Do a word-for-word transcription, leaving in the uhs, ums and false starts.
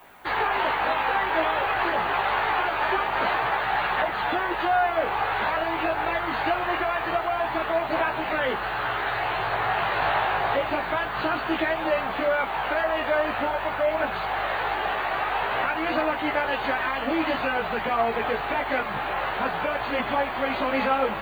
It's two two. And England may still be going to the World Cup automatically. It's a fantastic ending to a very, very poor performance. And he is a lucky manager, and he deserves the goal because Beckham has virtually played Greece on his own.